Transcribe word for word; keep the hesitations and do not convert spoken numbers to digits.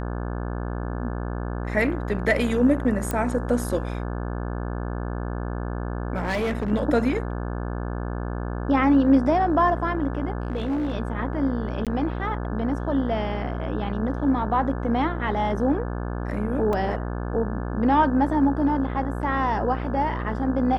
حلو، تبدأي يومك من الساعة ستة الصبح. معايا في النقطة دي؟ يعني مش دايما بعرف اعمل كده، لاني ساعات ال- المنحة بندخل آه، يعني بندخل مع بعض اجتماع على زوم، ايوه. و... وبنقعد مثلا ممكن نقعد لحد الساعة واحدة عشان بنناقش